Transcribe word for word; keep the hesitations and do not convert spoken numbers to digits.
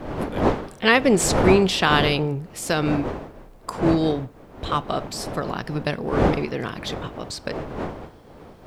And I've been screenshotting some cool pop-ups, for lack of a better word. Maybe they're not actually pop-ups, but